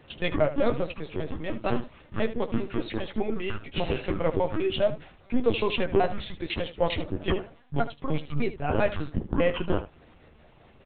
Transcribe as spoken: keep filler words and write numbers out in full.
tem cartel, as questões ambientais, é importante questões como mídia, que não recebem a força, que a sociedade e instituições possam ter as proximidades do método